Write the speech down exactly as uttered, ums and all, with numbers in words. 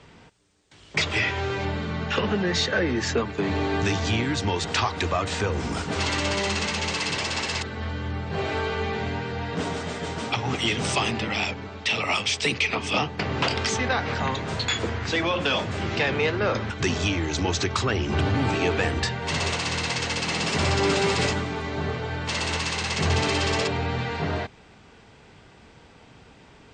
I want to show you something. The year's most talked about film. I want you to find her out. Tell her I was thinking of her. See that, Carl? See what, Del? Gave me a look. The year's most acclaimed movie event.